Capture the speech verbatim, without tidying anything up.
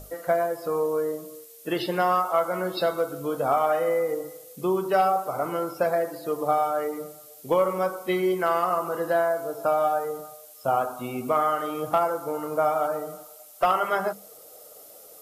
देखै सोए, तृष्णा अगन शब्द बुझाए, दूजा भरम सहज सुभाए, गुरमति नाम हृदय बसाए, साची बाणी हर गुण गाए। तन मह